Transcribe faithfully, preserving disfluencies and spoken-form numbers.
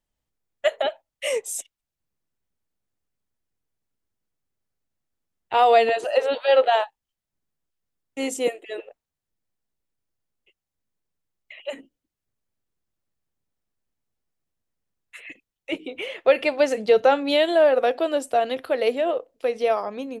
Sí. Ah, bueno, eso, eso es verdad. Sí, sí, entiendo. Sí, porque pues yo también, la verdad, cuando estaba en el colegio, pues llevaba mi Nintendo.